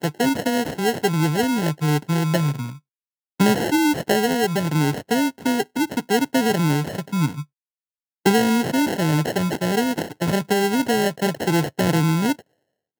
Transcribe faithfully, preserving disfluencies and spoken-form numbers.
окончилась выход его на туалетную барню. Мужчина стоял у барной стойки и теперь повернулся к ним. Я не слышала, Санта Рус, зато увидела, как через пару минут